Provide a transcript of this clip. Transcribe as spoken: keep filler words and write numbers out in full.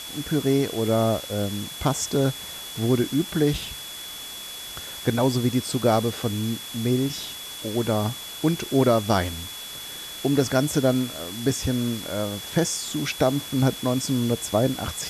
Püree oder ähm, Paste wurde üblich. Genauso wie die Zugabe von Milch oder und oder Wein. Um das Ganze dann ein bisschen äh, festzustampfen, hat neunzehnhundertzweiundachtzig